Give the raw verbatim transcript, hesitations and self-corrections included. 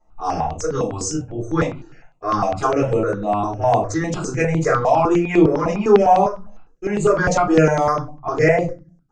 啊，这个我是不会啊挑任何人的啊。哦，今天就只跟你讲 only you，only you 哦，跟你说不要挑别人哦 ，OK。